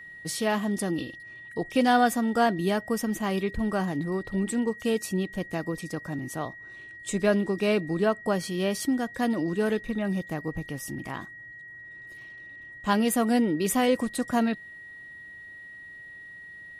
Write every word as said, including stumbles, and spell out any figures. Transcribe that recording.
러시아 함정이 오키나와 섬과 미야코 섬 사이를 통과한 후 동중국해에 진입했다고 지적하면서 주변국의 무력 과시에 심각한 우려를 표명했다고 밝혔습니다. 방위성은 미사일 구축함을